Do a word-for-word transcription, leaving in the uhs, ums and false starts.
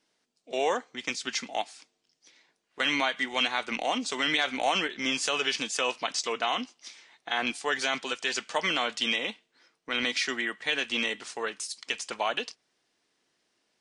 or we can switch them off. When we might be want to have them on, so when we have them on, it means cell division itself might slow down. And for example, if there's a problem in our D N A, we'll make sure we repair the D N A before it gets divided.